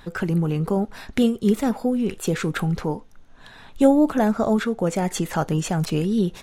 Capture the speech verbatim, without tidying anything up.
克里姆林宫，并一再呼吁结束冲突。由乌克兰和欧洲国家起草的一项决议